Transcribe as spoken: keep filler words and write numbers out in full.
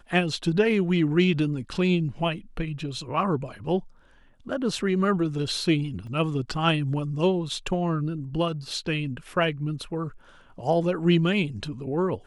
As today we read in the clean white pages of our Bible, let us remember this scene of the time when those torn and blood-stained fragments were all that remained to the world.